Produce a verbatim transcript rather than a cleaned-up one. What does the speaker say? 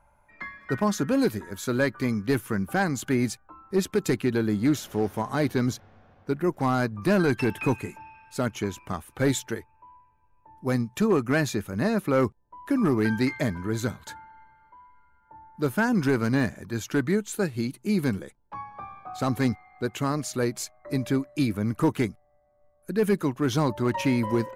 The possibility of selecting different fan speeds is particularly useful for items that require delicate cooking, such as puff pastry, when too aggressive an airflow can ruin the end result. The fan-driven air distributes the heat evenly, something that translates into even cooking, a difficult result to achieve with